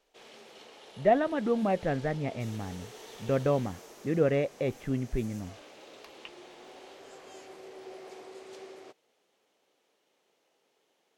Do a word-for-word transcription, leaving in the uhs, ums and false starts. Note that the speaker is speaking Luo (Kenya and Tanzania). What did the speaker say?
Dala maduong' mar Tanzania en mane? Dodoma yudore e chuny pinyno.